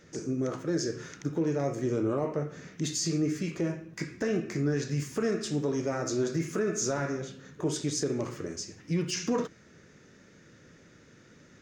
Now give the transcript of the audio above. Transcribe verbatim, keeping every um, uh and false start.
uma referência de qualidade de vida na Europa, isto significa que tem que, nas diferentes modalidades, nas diferentes áreas, conseguir ser uma referência. E o desporto